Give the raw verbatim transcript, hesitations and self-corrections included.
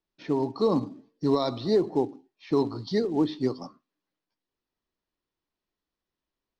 Шьоукы иуаа бзиақәоуп, шьоукгьы ус иҟам.